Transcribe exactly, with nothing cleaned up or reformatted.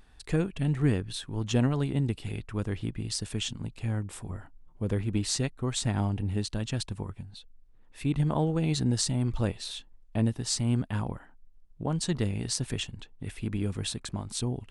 Coat and ribs will generally indicate whether he be sufficiently cared for, whether he be sick or sound in his digestive organs. Feed him always in the same place, and at the same hour. Once a day is sufficient if he be over six months old.